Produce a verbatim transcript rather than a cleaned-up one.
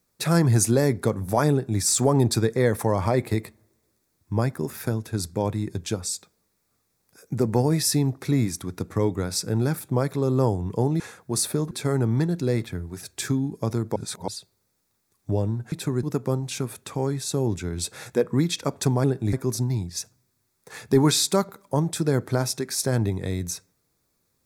time his leg got violently swung into the air for a high kick, Michael felt his body adjust. The boy seemed pleased with the progress and left Michael alone, only was filled to turn a minute later with two other boys. One to with a bunch of toy soldiers that reached up to Michael's knees. They were stuck onto their plastic standing aids.